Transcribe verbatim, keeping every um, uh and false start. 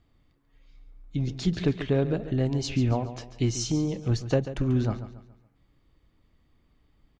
Il quitte le club l'année suivante et signe au Stade toulousain.